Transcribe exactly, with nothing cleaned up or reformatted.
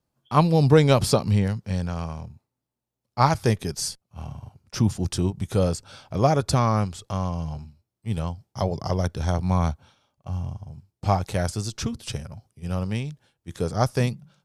I'm going to bring up something here, and um, I think it's uh, truthful too, because a lot of times, um, you know, I will, I like to have my um, podcast as a truth channel. You know what I mean? Because I think